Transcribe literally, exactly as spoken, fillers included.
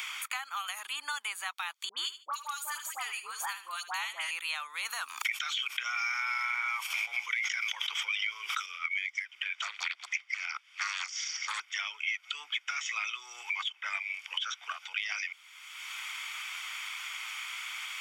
oleh Rino Dezapati, komposer sekaligus anggota dari Real Rhythm. Kita sudah memberikan portofolio ke Amerika itu dari tahun dua ribu tiga. Nah, sejauh itu kita selalu masuk dalam proses kuratorial.